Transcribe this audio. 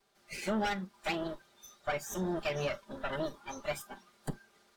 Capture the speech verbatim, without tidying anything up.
Schumann training for his singing career in Berlin and Dresden.